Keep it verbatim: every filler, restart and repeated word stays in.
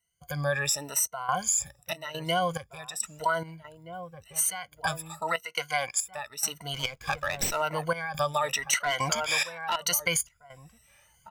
the murders in the spas, and I know that they're just one I know that set of horrific events that receive media coverage. So I'm aware of a larger trend, uh, just based